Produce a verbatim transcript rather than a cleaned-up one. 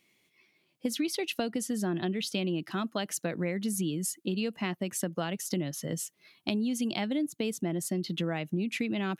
His research focuses on understanding a complex but rare disease, idiopathic subglottic stenosis, and using evidence-based medicine to derive new treatment